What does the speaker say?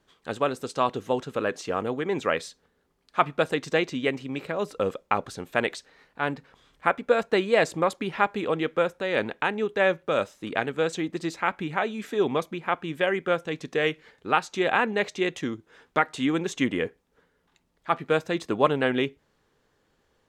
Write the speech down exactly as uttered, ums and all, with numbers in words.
as well as the start of Volta Valenciana women's race. Happy birthday today to Yenti Michels of Alpecin Fenix, and happy birthday, yes, must be happy on your birthday and annual day of birth, the anniversary that is happy, how you feel, must be happy, very birthday today, last year and next year too. Back to you in the studio. Happy birthday to the one and only